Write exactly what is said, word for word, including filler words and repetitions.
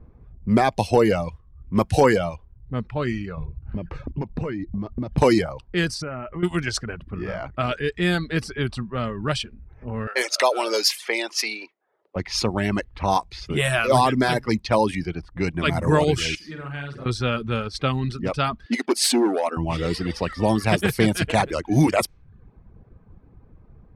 Mapoyo. Mapoyo. Mapoyo. Mapoyo. Mapoyo. It's uh, we're just gonna have to put it yeah. out. Uh, M. It's it's uh, Russian or. And it's got uh, one of those fancy like ceramic tops. That yeah, it like automatically like, tells you that it's good no like matter Grolsch, what it is. You know, has those uh, the stones at yep. the top. You can put sewer water in one of those, and it's like as long as it has the fancy cap, you're like, ooh, that's.